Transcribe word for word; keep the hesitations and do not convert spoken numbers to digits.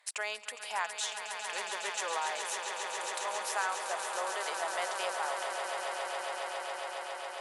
Strained to catch, to individualize the tone sounds that floated in a medley about it.